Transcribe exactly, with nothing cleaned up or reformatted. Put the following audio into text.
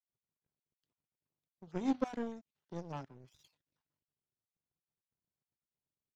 Выборы, Беларусь.